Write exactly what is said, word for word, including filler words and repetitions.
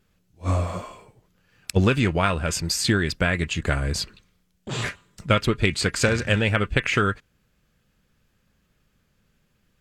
Whoa. Olivia Wilde has some serious baggage, you guys. That's what page six says. And they have a picture